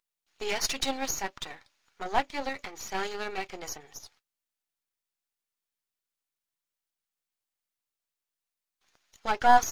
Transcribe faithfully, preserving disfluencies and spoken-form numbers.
The estrogen receptor, molecular and cellular mechanisms. Like all